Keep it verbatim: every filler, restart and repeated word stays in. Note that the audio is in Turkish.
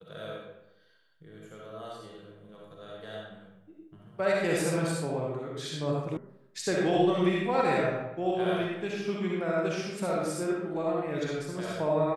Evet. Görüşürden az geliyor. Yine o kadar gelmiyor. Hı hı. Belki S M S de olabilir. Şimdi hatırlıyorum. İşte Golden Week var ya. Golden Evet. Week'te şu günlerde şu servisleri kullanamayacaksınız Evet. falan